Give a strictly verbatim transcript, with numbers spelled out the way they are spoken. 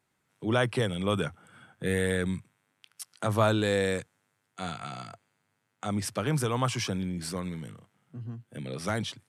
אולי כן, אני לא יודע. אבל המספרים זה לא משהו שאני ניזון ממנו. הם על הזין שלי.